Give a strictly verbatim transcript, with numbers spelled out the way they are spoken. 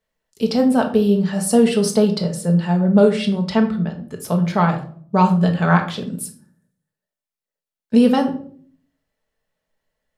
It ends up being her social status and her emotional temperament that's on trial, rather than her actions. The event